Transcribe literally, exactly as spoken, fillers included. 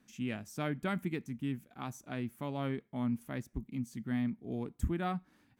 year. So don't forget to give us a follow on Facebook, Instagram, or Twitter.